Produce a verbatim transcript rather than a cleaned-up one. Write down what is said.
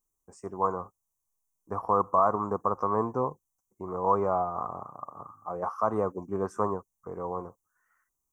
Decir, bueno, dejo de pagar un departamento y me voy a, a viajar y a cumplir el sueño. Pero bueno,